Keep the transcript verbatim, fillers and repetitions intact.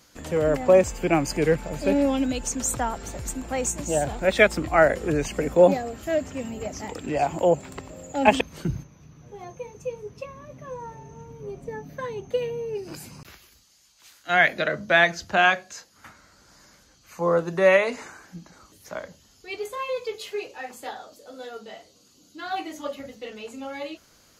To our yeah. place, we don't have a scooter. And we want to make some stops at some places. Yeah, so. I actually got some art, which is pretty cool. Yeah, we'll show it to you when we get back. Yeah, oh. Um, actually. Welcome to Jargon. It's a fun games. All right, got our bags packed for the day. Sorry. We decided to treat ourselves a little bit. Not like this whole trip has been amazing already.